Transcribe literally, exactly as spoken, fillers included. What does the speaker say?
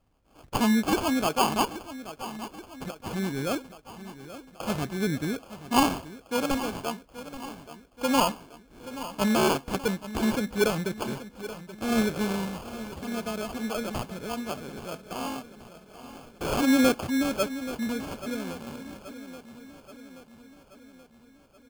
강수상이라지 않아? 강수상? 다 같은 소리지? 아, 쩌르만다. 끊어. 엄마, 가끔 평생 들어 안 됐지. 아이고, 하나다를 한 달에 마트를 한 달에 갔다. 하늘에 탐나다, 정말